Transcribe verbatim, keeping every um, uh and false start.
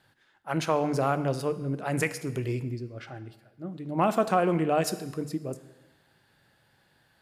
Anschauungen sagen, das sollten wir mit ein Sechstel belegen, diese Wahrscheinlichkeit. Und die Normalverteilung, die leistet im Prinzip was